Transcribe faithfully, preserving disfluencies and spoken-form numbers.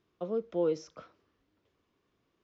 поиск